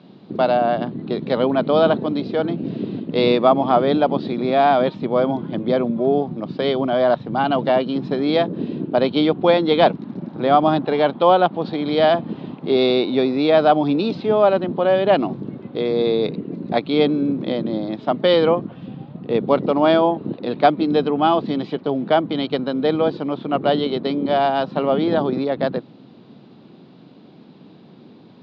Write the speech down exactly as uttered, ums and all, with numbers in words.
para que, que reúna todas las condiciones. Eh, vamos a ver la posibilidad, a ver si podemos enviar un bus, no sé, una vez a la semana o cada quince días, para que ellos puedan llegar. Le vamos a entregar todas las posibilidades eh, y hoy día damos inicio a la temporada de verano. Eh, aquí en, en eh, San Pedro, eh, Puerto Nuevo, el camping de Trumao, si bien es cierto es un camping, hay que entenderlo, eso no es una playa que tenga salvavidas, hoy día acá te